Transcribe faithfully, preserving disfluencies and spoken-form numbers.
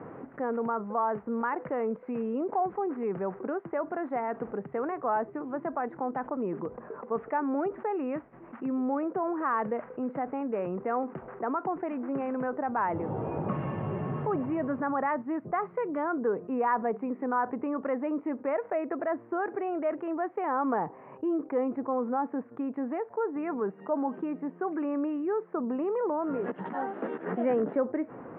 Buscando uma voz marcante e inconfundível para o seu projeto, para o seu negócio, você pode contar comigo. Vou ficar muito feliz e muito honrada em te atender. Então, dá uma conferidinha aí no meu trabalho. O Dia dos Namorados está chegando e a Avatim Sinop tem o presente perfeito para surpreender quem você ama. Encante com os nossos kits exclusivos, como o kit Sublime e o Sublime Lume. Gente, eu preciso...